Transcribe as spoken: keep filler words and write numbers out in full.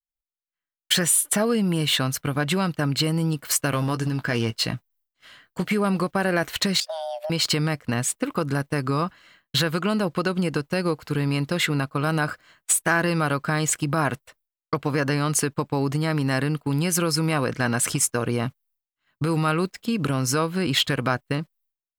Przez cały miesiąc prowadziłam tam dziennik w staromodnym kajecie. Kupiłam go parę lat wcześniej w mieście Meknes, tylko dlatego, że wyglądał podobnie do tego, który miętosił na kolanach stary marokański Bart, opowiadający popołudniami na rynku niezrozumiałe dla nas historie. Był malutki, brązowy i szczerbaty,